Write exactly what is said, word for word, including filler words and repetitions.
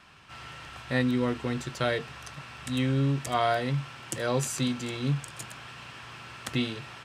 and you are going to type U I L C D B.